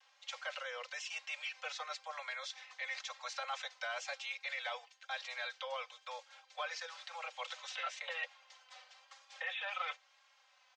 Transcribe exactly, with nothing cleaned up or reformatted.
Dicho que alrededor de siete mil personas por lo menos en el Chocó están afectadas allí en el, en el Alto Baudó. ¿Cuál es el último reporte que ustedes tienen? Ese reporte